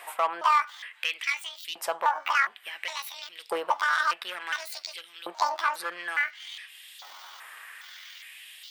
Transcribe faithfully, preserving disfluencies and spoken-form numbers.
From ten thousand feet above ground. यहाँ पे हम लोग को ये बताया है कि हमारे सिटी जब हम लोग टेन थाउजेंड